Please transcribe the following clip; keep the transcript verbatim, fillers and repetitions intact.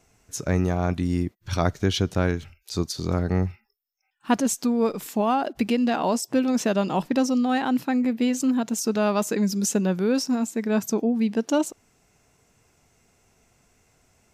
Jetzt ein Jahr die praktische Teil sozusagen. Hattest du vor Beginn der Ausbildung, ist ja dann auch wieder so ein Neuanfang gewesen, hattest du da, warst du irgendwie so ein bisschen nervös und hast dir gedacht so, oh, wie wird das?